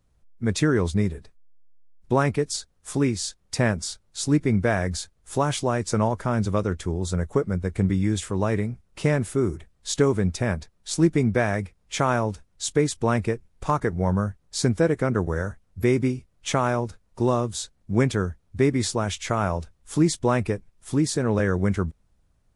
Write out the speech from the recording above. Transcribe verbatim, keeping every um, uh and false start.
Materials needed: blankets, fleece, tents, sleeping bags, flashlights and all kinds of other tools and equipment that can be used for lighting, canned food, stove in tent, sleeping bag, child, space blanket, pocket warmer, synthetic underwear, baby, child, gloves, winter, baby slash child, fleece blanket, fleece interlayer winter